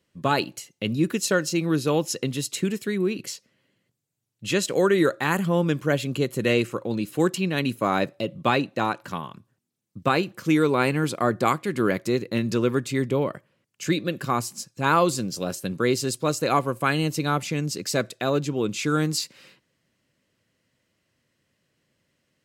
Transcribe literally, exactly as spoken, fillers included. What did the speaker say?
bite, and you could start seeing results in just two to three weeks. Just order your at-home impression kit today for only fourteen ninety-five at Byte dot com. Byte clear aligners are doctor-directed and delivered to your door. Treatment costs thousands less than braces, plus they offer financing options, accept eligible insurance.